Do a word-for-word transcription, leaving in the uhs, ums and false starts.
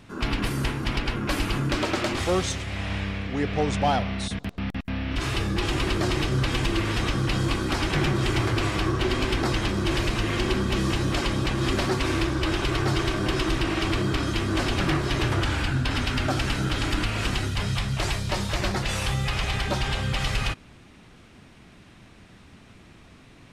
First, we oppose violence.